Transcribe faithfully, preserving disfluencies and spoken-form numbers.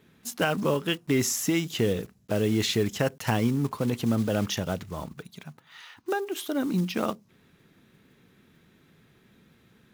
در واقع قصه‌ای که برای شرکت تعیین میکنه که من برم چقدر وام بگیرم. من دوست دارم اینجا